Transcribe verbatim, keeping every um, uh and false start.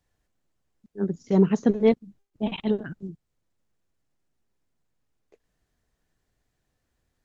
بس انا حاسه ان هي حلوه قوي.